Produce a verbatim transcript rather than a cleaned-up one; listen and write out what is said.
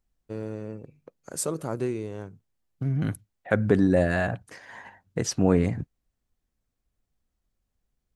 آه، سلطة عادية يعني. مم. تحب ال اسمه ايه؟